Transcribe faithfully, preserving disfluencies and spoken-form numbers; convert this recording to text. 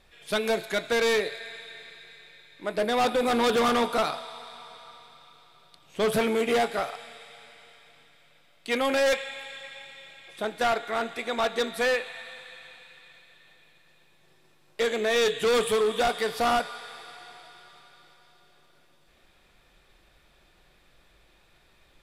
संघर्ष करते रहे। मैं धन्यवाद दूंगा नौजवानों का, सोशल मीडिया का, कि इन्होंने एक संचार क्रांति के माध्यम से एक नए जोश और ऊर्जा के साथ